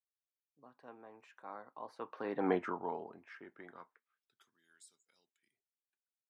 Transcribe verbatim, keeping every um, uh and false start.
Lata Mangeshkar also played a major role in shaping up the careers of L. P.